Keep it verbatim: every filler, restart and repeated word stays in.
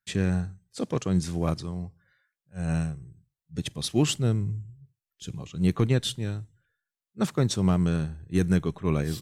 się, co począć z władzą, być posłusznym, czy może niekoniecznie. No w końcu mamy jednego króla